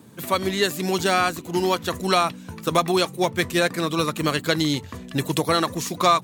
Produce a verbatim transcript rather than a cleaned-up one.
Familia zimoja hazikununua chakula sababu ya kuwa peke yake na dola za Kimarekani. Ni kutokana na kushuka